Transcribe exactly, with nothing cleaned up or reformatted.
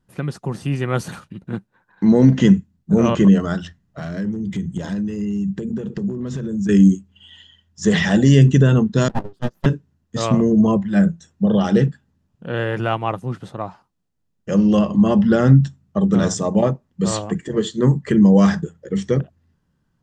افلام سكورسيزي مثلا. ممكن ممكن اه. يا معلم. آه ممكن يعني تقدر تقول مثلا زي زي حاليا كده انا متابع مسلسل اه. اسمه ما بلاند، مر عليك؟ آه، لا ما اعرفوش بصراحة. يلا ما بلاند، ارض اه. العصابات، بس اه. بتكتبها شنو كلمة واحدة، عرفتها؟